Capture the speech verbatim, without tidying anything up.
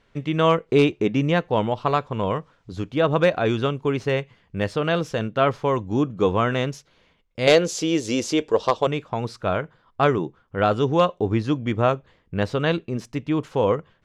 নাইনটিনৰ এই এদিনীয়া কৰ্মশালাখনৰ যুটীয়াভাৱে আয়োজন কৰিছে national centre for good governance, N C G C, প্ৰশাসনিক সংস্কাৰ আৰু ৰাজহুৱা অভিযোগ বিভাগ, নেচনেল ইনষ্টিটিউট ফৰ